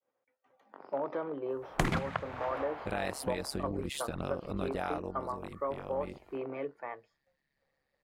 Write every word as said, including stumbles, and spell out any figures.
Ráeszmélsz, hogy úristen, a, a nagy álom az olimpia, ami...